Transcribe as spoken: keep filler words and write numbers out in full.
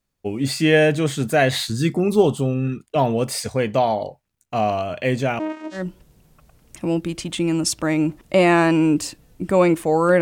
有一些就是在实际工作中让我体会到呃 Agile. I won't be teaching in the spring, and going forward